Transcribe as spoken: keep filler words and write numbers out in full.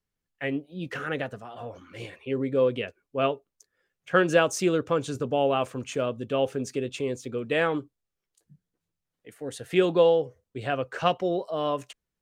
And you kind of got the, oh man, here we go again. Well, turns out Sieler punches the ball out from Chubb. The Dolphins get a chance to go down. They force a field goal. We have a couple of